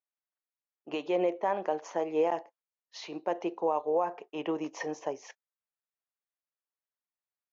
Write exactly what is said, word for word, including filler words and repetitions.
Gehienetan galtzaileak, sinpatikoagoak iruditzen zaizkit.